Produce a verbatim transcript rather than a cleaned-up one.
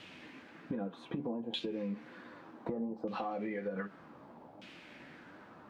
you know, just people interested in getting some hobby or that are